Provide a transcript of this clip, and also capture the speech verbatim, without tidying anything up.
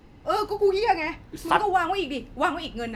เออก็กูเหี้ยไงมึงก็วางไว้อีกดิวางไว้อีกเงิน